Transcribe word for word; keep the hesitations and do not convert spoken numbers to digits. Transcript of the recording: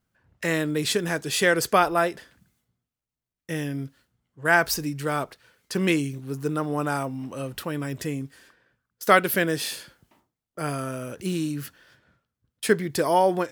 and they shouldn't have to share the spotlight. And Rhapsody dropped, to me, was the number one album of twenty nineteen. Start to finish, uh, Eve, tribute to all